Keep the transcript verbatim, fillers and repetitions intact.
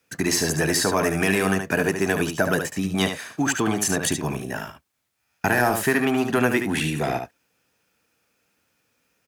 kdy se zde lisovaly miliony pervitinových tablet týdně, už to nic nepřipomíná. Areál firmy nikdo nevyužívá.